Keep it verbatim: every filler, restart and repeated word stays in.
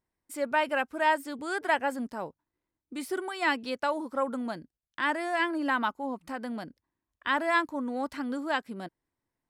माखासे बायग्राफोरा जोबोद रागा जोंथाव। बिसोर मैया गेटआव होख्रावदोंमोन आरो आंनि लामाखौ होबथादोंमोन आरो आंखौ न'आव थांनो होआखैमोन!